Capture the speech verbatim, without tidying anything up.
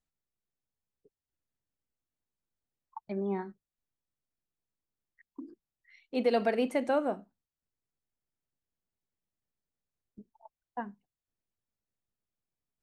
Madre mía. ¿Y te lo perdiste todo? Ah,